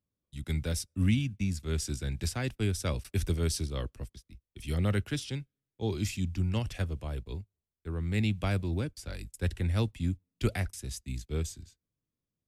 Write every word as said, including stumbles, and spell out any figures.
You can thus read these verses and decide for yourself if the verses are a prophecy. If you are not a Christian, or if you do not have a Bible, there are many Bible websites that can help you to access these verses.